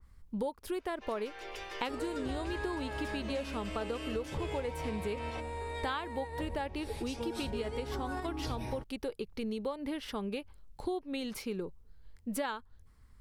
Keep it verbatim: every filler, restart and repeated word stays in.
বক্তৃতার পরে, একজন নিয়মিত উইকিপিডিয়া সম্পাদক লক্ষ্য করেছেন যে তার বক্তৃতাটির উইকিপিডিয়াতে সংকট সম্পর্কিত একটি নিবন্ধের সঙ্গে খুব মিল ছিল, যা